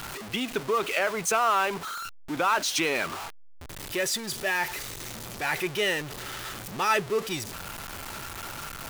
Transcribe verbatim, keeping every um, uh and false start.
Beat the book every time with OddsJam. Guess who's back? Back again. MyBookie's